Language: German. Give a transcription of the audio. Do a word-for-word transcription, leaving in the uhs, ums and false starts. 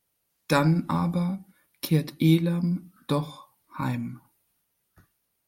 Dann aber kehrt Elam doch heim.